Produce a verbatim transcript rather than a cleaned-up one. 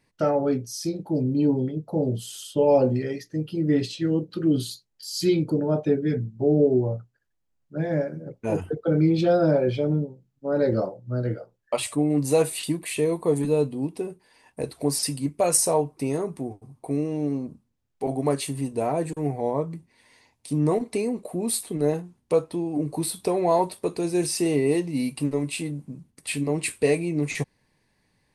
Tá oito, cinco mil num console, aí você tem que investir outros cinco numa T V boa, né? É. Para mim já, já não, não é legal, não é legal. Acho que um desafio que chega com a vida adulta é tu conseguir passar o tempo com alguma atividade, um hobby que não tem um custo, né? Para tu, um custo tão alto para tu exercer ele e que não te, te não te pegue, não te